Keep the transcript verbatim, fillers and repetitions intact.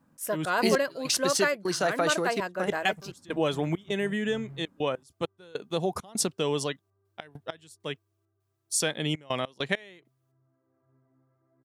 सकाळफुडें उठलो काय घाण मारता ह्या गटाराची. It was when we interviewed him. It was, but the the whole concept though was like I I just like sent an email and I was like, hey,